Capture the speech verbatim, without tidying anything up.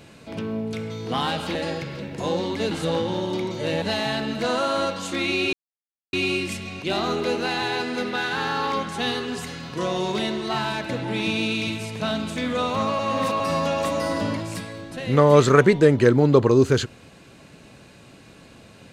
Life is old as older than the trees, younger than the mountains, growing like a breeze. Country roads. Nos repiten que el mundo produce